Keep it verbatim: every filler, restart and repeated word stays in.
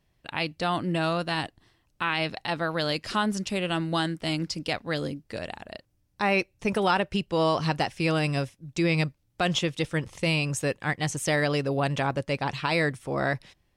I don't know that I've ever really concentrated on one thing to get really good at it. I think a lot of people have that feeling of doing a bunch of different things that aren't necessarily the one job that they got hired for.